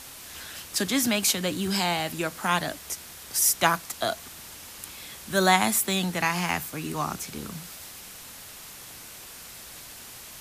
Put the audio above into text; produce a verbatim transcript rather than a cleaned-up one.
So just make sure that you have your product stocked up. The last thing that I have for you all to do